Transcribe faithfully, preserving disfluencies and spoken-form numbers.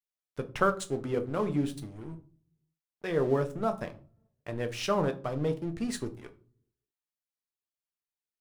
The Turks will be of no use to you. They are worth nothing, and have shown it by making peace with you.